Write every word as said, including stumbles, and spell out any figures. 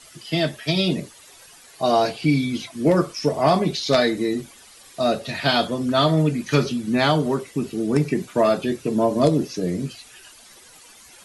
campaigning. Uh, he's worked for, I'm excited uh, to have him, not only because he now works with the Lincoln Project, among other things,